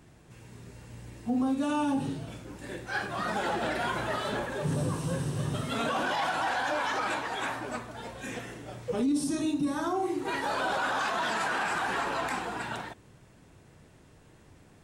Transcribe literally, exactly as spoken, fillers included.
Oh my God. Are you sitting down?